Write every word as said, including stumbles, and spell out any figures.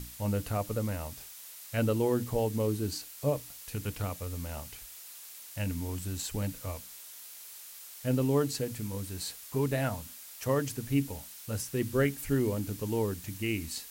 on the top of the mount. And the Lord called Moses up to the top of the mount. And Moses went up. And the Lord said to Moses, Go down, charge the people, lest they break through unto the Lord to gaze